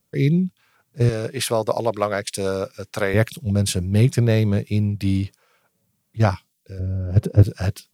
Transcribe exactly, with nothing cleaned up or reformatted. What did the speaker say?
in uh, is wel de allerbelangrijkste uh, traject om mensen mee te nemen in die, ja, uh, het, het, het